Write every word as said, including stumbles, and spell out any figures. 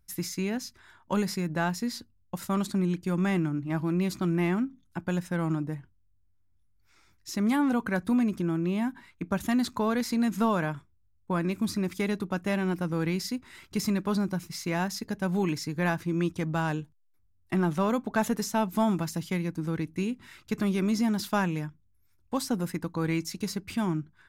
της θυσίας, όλες οι εντάσεις, ο φθόνος των ηλικιωμένων, οι αγωνίες των νέων απελευθερώνονται. Σε μια ανδροκρατούμενη κοινωνία, οι παρθένες κόρες είναι δώρα που ανήκουν στην ευχέρεια του πατέρα να τα δωρήσει και συνεπώς να τα θυσιάσει κατά βούληση, γράφει Μη και Μπάλ. Ένα δώρο που κάθεται σαν βόμβα στα χέρια του δωρητή και τον γεμίζει ανασφάλεια. Πώς θα δοθεί το κορίτσι και σε ποιον,